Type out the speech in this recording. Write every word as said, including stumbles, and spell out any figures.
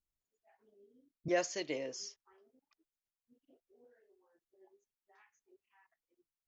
Yes, it is.